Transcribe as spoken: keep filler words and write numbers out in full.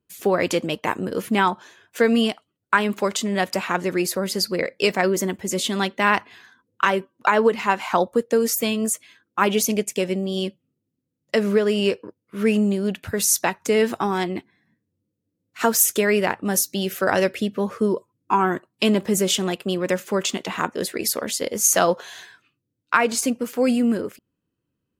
before I did make that move. Now, for me, I am fortunate enough to have the resources where if I was in a position like that, I I would have help with those things. I just think it's given me a really renewed perspective on how scary that must be for other people who aren't in a position like me where they're fortunate to have those resources. So I just think before you move,